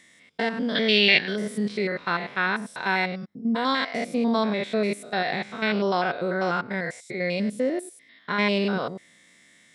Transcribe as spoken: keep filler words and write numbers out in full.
Definitely listen to your podcast. I'm not a single mom of choice, but I find a lot of overlap in our experiences. I'm